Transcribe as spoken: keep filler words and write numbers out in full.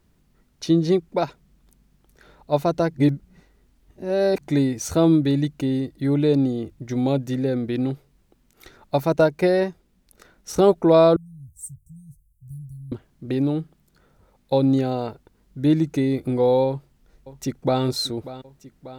Cincin kpah afatak ekle sram belike yoleni juma dilem benu afatake sram kloa benu onia belike ngor tikpanso.